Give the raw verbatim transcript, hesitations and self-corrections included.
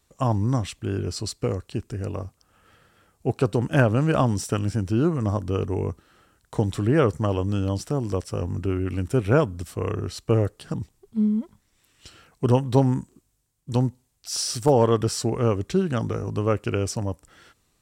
annars blir det så spökigt det hela. Och att de även vid anställningsintervjuerna hade då kontrollerat med alla nyanställda att så här, men du är väl inte rädd för spöken. Mm. Och de, de, de svarade så övertygande och det verkade som att